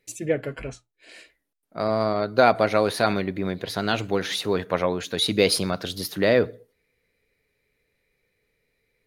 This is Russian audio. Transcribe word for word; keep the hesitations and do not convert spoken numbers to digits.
С тебя как раз. А, да, пожалуй, самый любимый персонаж. Больше всего, пожалуй, что себя с ним отождествляю.